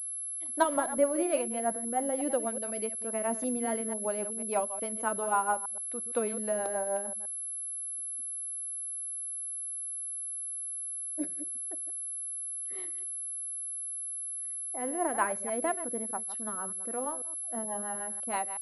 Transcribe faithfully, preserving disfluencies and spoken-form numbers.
No, ma devo dire che mi hai dato un bell'aiuto quando mi hai detto che era simile alle nuvole, quindi ho pensato a tutto il E allora dai, se hai tempo te ne faccio un altro, ehm, che